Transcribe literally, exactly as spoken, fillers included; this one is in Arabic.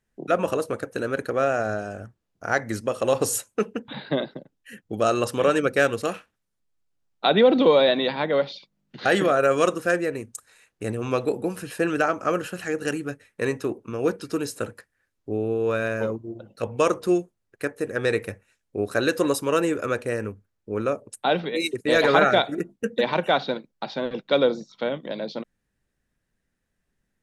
لما خلاص ما كابتن امريكا بقى عجز بقى خلاص. وبقى الاسمراني مكانه، صح؟ آه، دي برضو يعني حاجه وحشه. ايوه انا برضه فاهم يعني. يعني هم جو- جم في الفيلم ده عم- عملوا شويه حاجات غريبه، يعني انتوا موتوا توني ستارك و- وكبرتوا كابتن امريكا وخليتوا الاسمراني يبقى مكانه، ولا عارف ايه إيه؟ في إيه يا هي جماعه، في حركه، إيه؟ هي حركه عشان عشان الكالرز، فاهم يعني، عشان